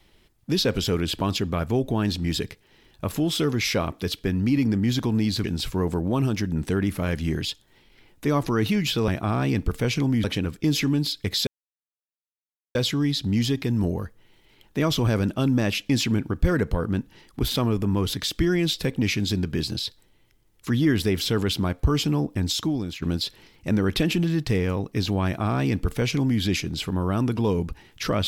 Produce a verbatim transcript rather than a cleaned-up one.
This episode is sponsored by Volkwein's Music, a full-service shop that's been meeting the musical needs of Indians for over one hundred thirty-five years. They offer a huge selection and professional selection of instruments, accessories, music, and more. They also have an unmatched instrument repair department with some of the most experienced technicians in the business. For years, they've serviced my personal and school instruments, and their attention to detail is why I and professional musicians from around the globe trust